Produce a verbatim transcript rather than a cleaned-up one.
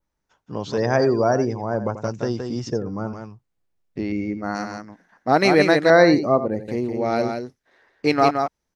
No se deja ayudar y joder, es bastante difícil, hermano. Sí, mano. Mano, y ven acá y, ah, pero es que igual. Y no,